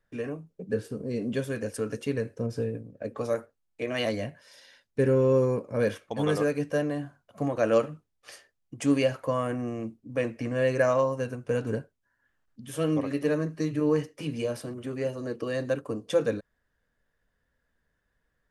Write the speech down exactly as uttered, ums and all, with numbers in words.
chileno, del sur- eh, yo soy del sur de Chile, entonces hay cosas que no hay allá. Pero, a ver, es Como una ciudad calor. que está en eh, como calor, lluvias con veintinueve grados de temperatura. Yo- Son Correcto. literalmente lluvias tibias, son lluvias donde tú debes andar con short.